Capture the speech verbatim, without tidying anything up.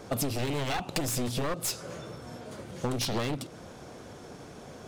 hat sich Renault abgesichert und Schrenk